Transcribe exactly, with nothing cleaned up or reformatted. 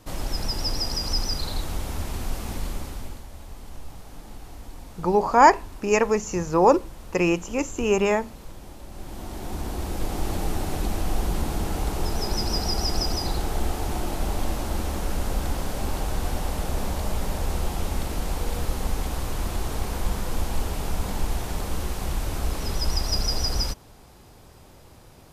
Глухарь первый сезон, третья серия.